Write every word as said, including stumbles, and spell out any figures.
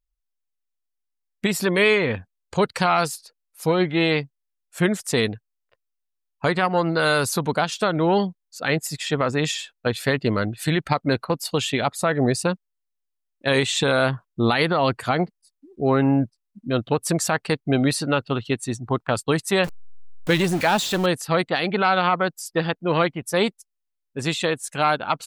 Bisschen mehr Podcast Folge fünfzehn. Heute haben wir einen äh, super Gast da, nur das Einzige, was ist, vielleicht fehlt jemand. Philipp hat mir kurzfristig absagen müssen. Er ist äh, leider erkrankt und wir haben trotzdem gesagt, wir müssen natürlich jetzt diesen Podcast durchziehen. Weil diesen Gast, den wir jetzt heute eingeladen haben, der hat nur heute Zeit. Das ist ja jetzt gerade ab